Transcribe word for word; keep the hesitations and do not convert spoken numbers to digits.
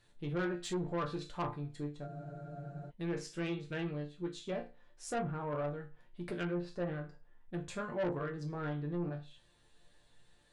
He heard the two horses talking to each other in a strange language, which yet, somehow or other, he could understand and turn over in his mind in English.